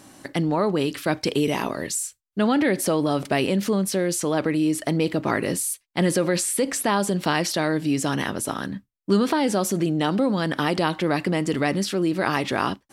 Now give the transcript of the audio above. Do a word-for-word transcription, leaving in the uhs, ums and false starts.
and more awake for up to eight hours. No wonder it's so loved by influencers, celebrities, and makeup artists, and has over six thousand five-star reviews on Amazon. Lumify is also the number one eye doctor recommended redness reliever eye drop